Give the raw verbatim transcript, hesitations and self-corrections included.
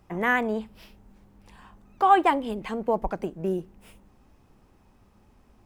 หน้านี้ก็ยังเห็นทำตัวปกติดี